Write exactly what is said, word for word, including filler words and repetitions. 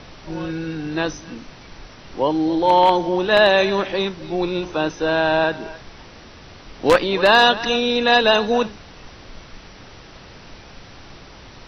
النسل والله لا يحب الفساد. وإذا قيل له